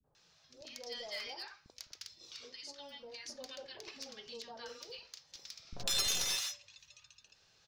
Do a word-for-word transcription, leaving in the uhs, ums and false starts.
ये जल जाएगा, तो इसको मैं गैस को बंद करके इसमें नीचे उतारूंगी।